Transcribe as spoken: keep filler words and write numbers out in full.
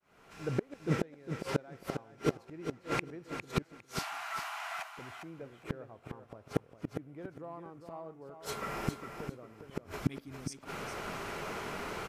The biggest thing is that I found is getting convincing students the machine doesn't care how complex it is. If you can get it drawn on SolidWorks, you can put it on your show. Making this